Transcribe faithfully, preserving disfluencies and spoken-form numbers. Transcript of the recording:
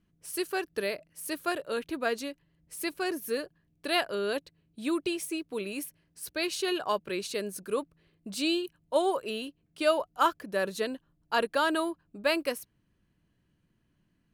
صفر ترٛے صفر ٲٹھِ بجہِ صفر زٕ ترٛے ٲٹھ U T C police special operations group G O A كیو اكھ درجن اركانو بینكس